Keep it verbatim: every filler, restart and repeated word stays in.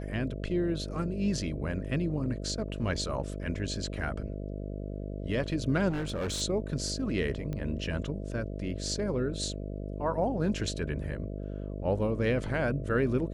and appears uneasy when anyone except myself enters his cabin. Yet his manners are so conciliating and gentle that the sailors are all interested in him, although they have had very little